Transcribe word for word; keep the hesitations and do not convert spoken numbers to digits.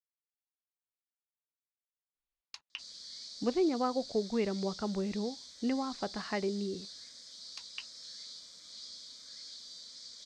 Mũthenya wa gũkũngũĩra mwaka mwerũ nĩ wa bata harĩ niĩ.